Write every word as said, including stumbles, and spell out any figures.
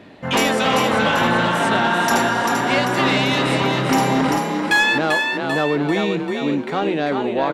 Now, now when we, when Connie and I were walking